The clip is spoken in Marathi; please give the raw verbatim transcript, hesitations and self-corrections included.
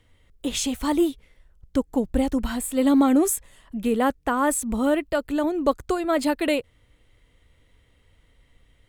ए शेफाली, तो कोपऱ्यात उभा असलेला माणूस गेला तासभर टक लावून बघतोय माझ्याकडे.